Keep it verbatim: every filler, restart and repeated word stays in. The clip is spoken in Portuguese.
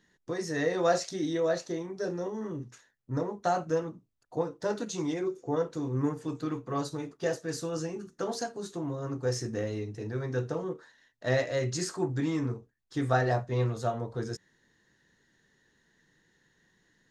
Pois é, eu acho que e eu acho que ainda não não tá dando co- tanto dinheiro quanto num futuro próximo aí, porque as pessoas ainda estão se acostumando com essa ideia, entendeu? Ainda estão é, é, descobrindo que vale a pena usar uma coisa